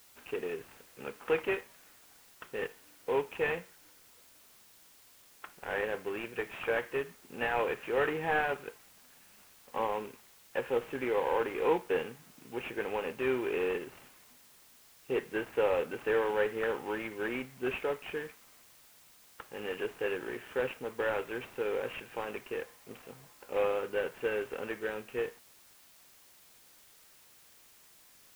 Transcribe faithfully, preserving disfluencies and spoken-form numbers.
kit is. I'm going to click it, hit OK. Alright, I believe it extracted. Now, if you already have um, F L Studio already open, what you're going to want to do is hit this uh, this arrow right here, reread the structure, and it just said it refreshed my browser, so I should find a kit uh, that says Underground Kit.